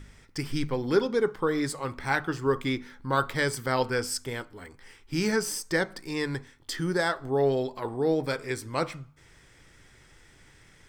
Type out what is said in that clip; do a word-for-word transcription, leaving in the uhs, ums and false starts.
to heap a little bit of praise on Packers rookie Marquez Valdes-Scantling. He has stepped in to that role, a role that is much